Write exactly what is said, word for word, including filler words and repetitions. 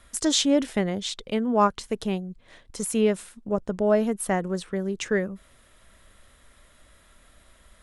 Just as she had finished, in walked the king to see if what the boy had said was really true.